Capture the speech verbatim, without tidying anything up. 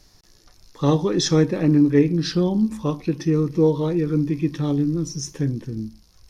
Brauche ich heute einen Regenschirm?, fragte Theodora ihren digitalen Assistenten.